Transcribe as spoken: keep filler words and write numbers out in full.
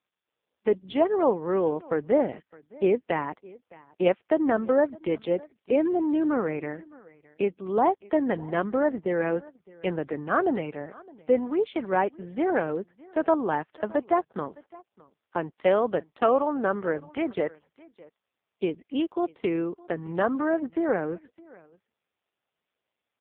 The general rule for this is that if the number of digits in the numerator is less than the number of zeros in the denominator, then we should write zeros to the left of the decimals until the total number of digits is equal to the number of zeros